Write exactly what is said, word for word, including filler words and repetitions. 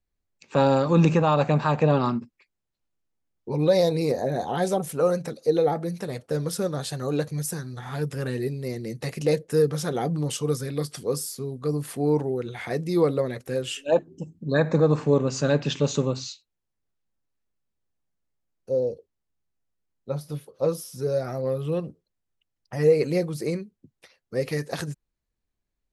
فقول لي كده على كام حاجه كده من عندك. والله يعني انا عايز اعرف في الاول انت ايه الالعاب اللي انت لعبتها مثلا عشان اقول لك مثلا حاجات غيرها، لان يعني انت اكيد لعبت مثلا العاب مشهوره زي لاست اوف اس وجاد اوف وور والحاجات دي ولا ما لعبتهاش؟ لعبت لعبت جاد اوف وور بس ما لعبتش لاست اوف اس. لاست اوف اس على ما اظن هي ليها جزئين، وهي كانت اخدت